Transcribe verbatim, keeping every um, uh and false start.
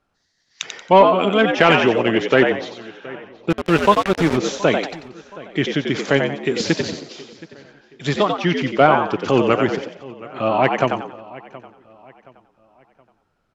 Well, I'd like to challenge you on one of your statements. The responsibility of the state is to defend its citizens. It is not duty bound to tell them everything. Uh, I come